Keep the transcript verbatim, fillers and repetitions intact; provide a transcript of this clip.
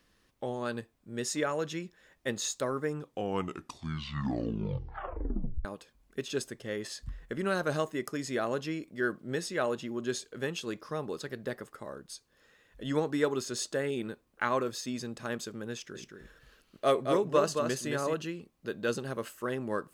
on missiology and starving on ecclesiology. It's just the case. If you don't have a healthy ecclesiology, your missiology will just eventually crumble. It's like a deck of cards. You won't be able to sustain out-of-season times of ministry. A robust, robust missiology missi- that doesn't have a framework